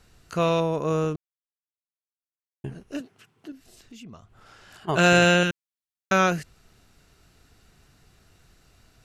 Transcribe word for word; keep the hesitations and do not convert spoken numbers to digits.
Tylko e, e, zima. Okay. E,